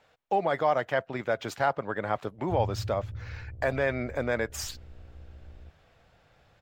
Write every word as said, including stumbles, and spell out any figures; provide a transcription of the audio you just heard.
oh my God, I can't believe that just happened. We're going to have to move all this stuff. And then, and then it's,